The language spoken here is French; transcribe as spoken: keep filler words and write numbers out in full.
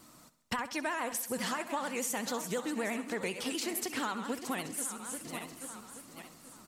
Pack your bags with high-quality essentials you'll be wearing for vacations to come with Quince.